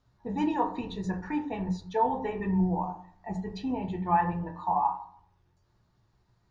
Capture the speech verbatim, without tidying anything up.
The video features a pre-famous Joel David Moore as the teenager driving the car.